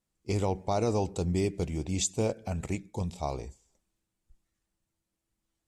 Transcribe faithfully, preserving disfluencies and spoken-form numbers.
Era el pare del també periodista Enric González.